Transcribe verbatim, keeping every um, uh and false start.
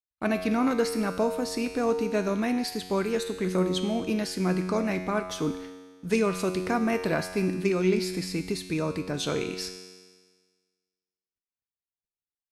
Ανακοινώνοντας την απόφαση, είπε ότι δεδομένης της πορείας του πληθωρισμού είναι σημαντικό να υπάρξουν διορθωτικά μέτρα στην διολίσθηση της ποιότητας ζωής.